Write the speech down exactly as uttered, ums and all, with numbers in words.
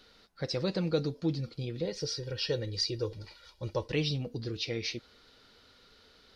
Хотя в этом году пудинг не является совершенно несъедобным, он по-прежнему удручающе